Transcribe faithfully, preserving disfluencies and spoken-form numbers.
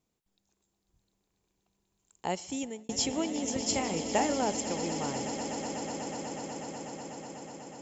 Афина ничего не изучает, дай ласковый май.